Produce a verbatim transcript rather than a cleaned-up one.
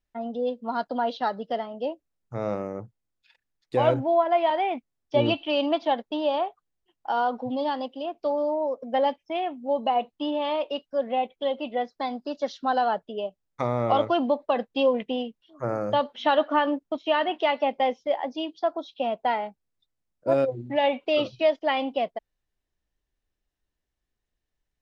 आएंगे वहां तुम्हारी शादी कराएंगे। हाँ। और क्या? वो वाला याद है जब हम्म। ये ट्रेन में चढ़ती है अ, घूमने जाने के लिए, तो गलत से वो बैठती है, एक रेड कलर की ड्रेस पहनती है, चश्मा लगाती है और हाँ। कोई बुक पढ़ती है उल्टी। हाँ। तब शाहरुख खान कुछ याद है क्या कहता है, इससे अजीब सा कुछ कहता है, वो अ, फ्लर्टेशियस लाइन कहता